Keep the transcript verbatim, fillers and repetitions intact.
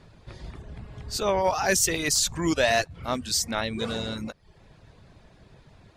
So I say screw that. I'm just not even gonna